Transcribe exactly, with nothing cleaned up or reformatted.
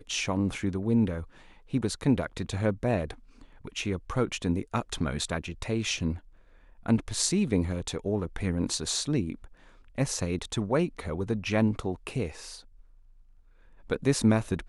which shone through the window, he was conducted to her bed, which he approached in the utmost agitation, and perceiving her to all appearance asleep, essayed to wake her with a gentle kiss. But this method